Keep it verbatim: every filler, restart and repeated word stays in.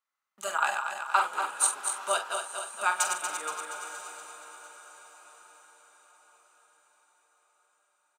Then I, I, I don't know. But, uh, uh, back to the video.